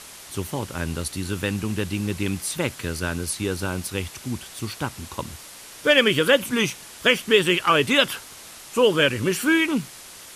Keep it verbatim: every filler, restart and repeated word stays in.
sofort ein, dass diese Wendung der Dinge dem Zwecke seines Hierseins recht gut zustatten komme. Wenn ihr mich gesetzlich rechtmäßig arretiert, so werde ich mich fügen.